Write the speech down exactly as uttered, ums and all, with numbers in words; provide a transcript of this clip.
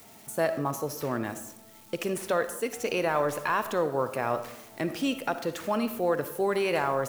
Onset muscle soreness. It can start six to eight hours after a workout and peak up to twenty-four to forty-eight hours